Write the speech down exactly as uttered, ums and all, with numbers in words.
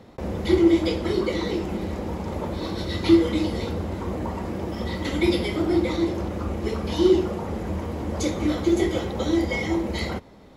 ถ้าดูแลเด็กไม่ได้พี่รู้ได้ยังไงรู้ได้ยังไงว่าไม่ได้วิกกี้ฉันพร้อมที่จะกลับบ้านแล้ว